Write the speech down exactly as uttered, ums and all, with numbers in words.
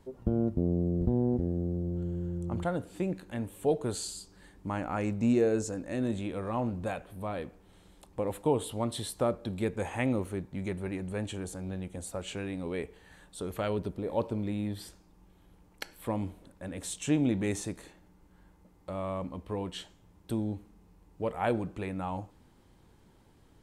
I'm trying to think and focus my ideas and energy around that vibe. But of course, once you start to get the hang of it, you get very adventurous and then you can start shredding away. So if I were to play Autumn Leaves from an extremely basic um, approach to what I would play now,